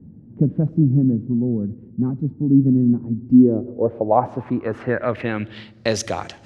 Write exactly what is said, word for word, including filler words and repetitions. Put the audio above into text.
Confessing him as Lord, not just believing in an idea or philosophy of him as God.